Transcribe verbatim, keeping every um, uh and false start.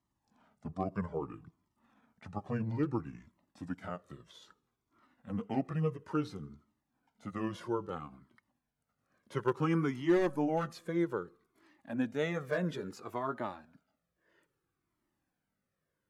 the brokenhearted, to proclaim liberty to the captives, and the opening of the prison to those who are bound, to proclaim the year of the Lord's favor and the day of vengeance of our God,